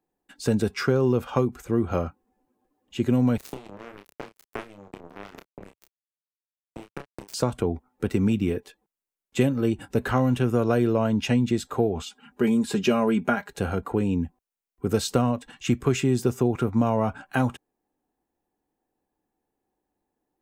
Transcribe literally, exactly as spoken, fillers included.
sends a trill of hope through her. She can almost... subtle but immediate. Gently, the current of the ley line changes course, bringing Sajari back to her queen. With a start, she pushes the thought of Mara out